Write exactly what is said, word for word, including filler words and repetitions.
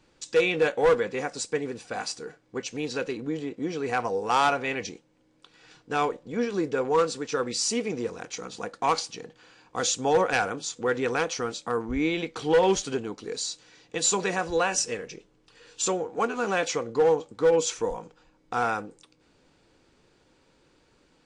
stay in that orbit, they have to spin even faster, which means that they usually have a lot of energy. Now, usually the ones which are receiving the electrons, like oxygen, are smaller atoms where the electrons are really close to the nucleus, and so they have less energy. So when an electron go, goes from um,